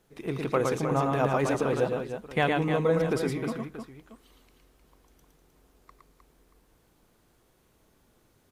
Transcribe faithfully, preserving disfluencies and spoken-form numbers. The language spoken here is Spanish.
El que parece como una bandeja paisa por allá. ¿Tiene algún nombre en específico?